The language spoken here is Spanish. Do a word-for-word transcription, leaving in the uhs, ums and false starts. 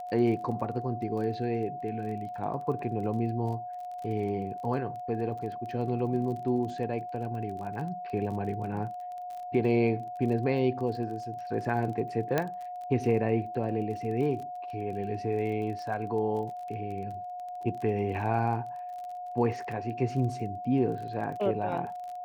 eh, comparto contigo eso de, de lo delicado, porque no es lo mismo, eh, o bueno, pues de lo que he escuchado, no es lo mismo tú ser adicto a la marihuana, que la marihuana tiene fines médicos, es desestresante, etcétera, que ser adicto al L S D, que el L S D es algo eh, que te deja pues casi que sin sentidos, o sea, que Total. la,